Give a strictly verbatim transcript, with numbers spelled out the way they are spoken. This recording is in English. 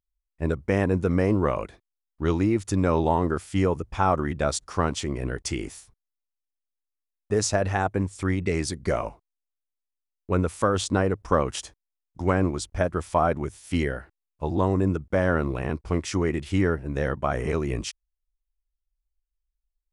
and abandoned the main road, relieved to no longer feel the powdery dust crunching in her teeth. This had happened three days ago. When the first night approached, Gwen was petrified with fear, alone in the barren land punctuated here and there by alien